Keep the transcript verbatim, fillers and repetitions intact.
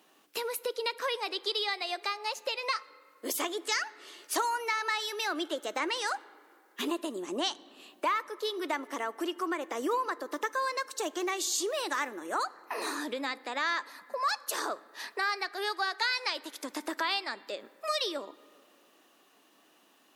ても素敵な恋ができるような予感がしてるの。うさぎちゃん、そんな甘い夢を見ていちゃダメよ。あなたにはね、ダークキングダムから送り込まれた妖魔と戦わなくちゃいけない使命があるのよ。なるなったら困っちゃう。なんだかよくわかんない敵と戦えなんて無理よ。